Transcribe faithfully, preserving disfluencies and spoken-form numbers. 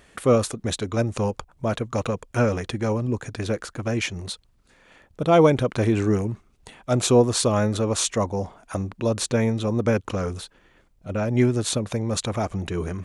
At first that Mister Glenthorpe might have got up early to go and look at his excavations, but I went up to his room and saw the signs of a struggle and bloodstains on the bedclothes, and I knew that something must have happened to him.